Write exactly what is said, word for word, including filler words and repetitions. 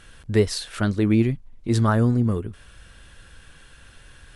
This, friendly reader, is my only motive.